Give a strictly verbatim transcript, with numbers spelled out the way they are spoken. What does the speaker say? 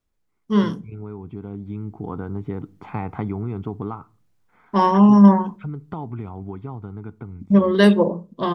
嗯，因为我觉得英国的那些菜它永远做不辣，他们哦，他们到不了我要的那个等有 级。level，